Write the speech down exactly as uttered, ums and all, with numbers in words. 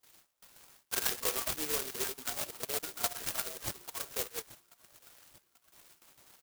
reconocido en